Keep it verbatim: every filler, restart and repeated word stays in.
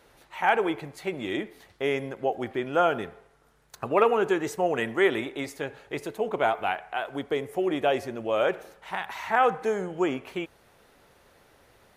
How do we continue in what we've been learning? And what I want to do this morning really is to is to talk about that. Uh, we've been forty days in the Word. How, how do we keep